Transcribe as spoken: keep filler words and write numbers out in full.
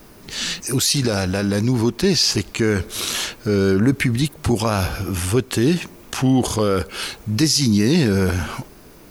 Aussi, la, la, la nouveauté, c'est que euh, le public pourra voter pour euh, désigner euh,